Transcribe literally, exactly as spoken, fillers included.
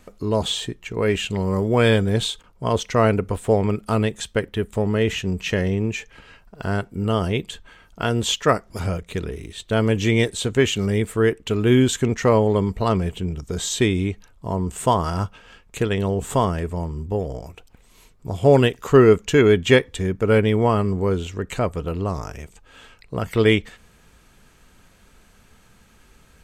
lost situational awareness whilst trying to perform an unexpected formation change at night, and struck the Hercules, damaging it sufficiently for it to lose control and plummet into the sea on fire, killing all five on board. The Hornet crew of two ejected, but only one was recovered alive. Luckily,